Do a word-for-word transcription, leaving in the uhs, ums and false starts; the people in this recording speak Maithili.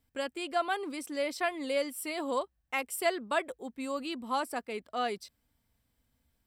प्रतिगमन विश्लेषण लेल सेहो एक्सेल बड्ड उपयोगी भऽ सकैत अछि।